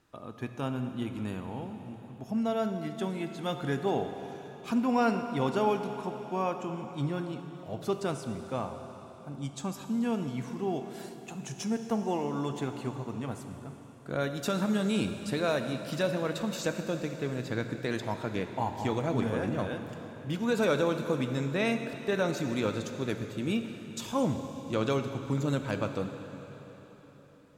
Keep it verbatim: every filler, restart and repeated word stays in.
됐다는 얘기네요. 뭐 험난한 일정이겠지만 그래도 한동안 여자 월드컵과 좀 인연이 없었지 않습니까? 한 이천삼 년 이후로 좀 주춤했던 걸로 제가 기억하거든요. 맞습니까? 그러니까 이천삼 년이 제가 이 기자 생활을 처음 시작했던 때이기 때문에 제가 그때를 정확하게 아, 기억을 하고 네, 있거든요. 네. 미국에서 여자 월드컵이 있는데 그때 당시 우리 여자 축구 대표팀이 처음 여자 월드컵 본선을 밟았던